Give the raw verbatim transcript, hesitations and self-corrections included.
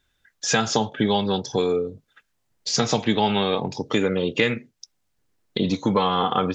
cinq cents plus grandes entre cinq cents plus grandes euh, entreprises américaines. Et du coup, ben,